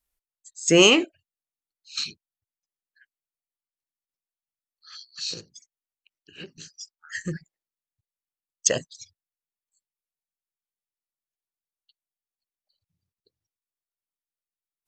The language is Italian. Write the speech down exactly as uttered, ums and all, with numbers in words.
Sì? Certo.